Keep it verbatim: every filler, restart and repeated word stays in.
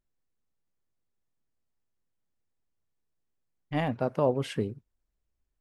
হ্যাঁ, তা তো অবশ্যই।